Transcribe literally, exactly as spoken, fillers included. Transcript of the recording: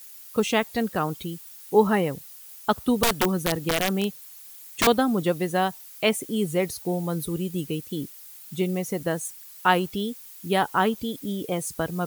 कोशैक्टन county, Ohio. अक्टूबर दो हज़ार ग्यारह में चौदह मुजव्वज़ा एस ई जेड्स को मंजूरी दी गई थी, जिनमें से दस आई टी या आई टी ई एस पर